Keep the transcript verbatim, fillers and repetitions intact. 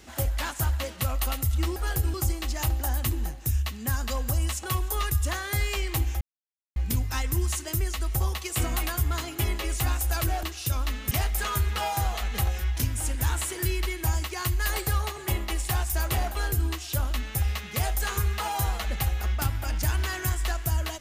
Because of it, you're confused and losing your plan. Now go waste no more time. New Jerusalem is the focus on our mind in this Rasta revolution. Get on board. King Selassie leading I and I own in this Rasta revolution. Get on board. Baba Jana Rastafari